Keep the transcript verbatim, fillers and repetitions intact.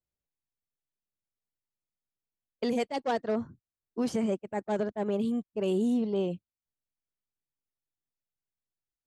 El G T A cuatro. Uy, ese G T A cuatro también es increíble.